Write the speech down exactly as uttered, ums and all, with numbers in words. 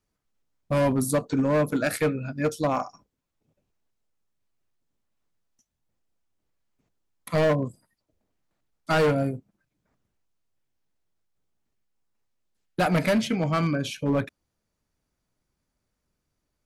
اه بالظبط، اللي هو في الاخر هيطلع. اه ايوه ايوه. لا ما كانش مهمش هو.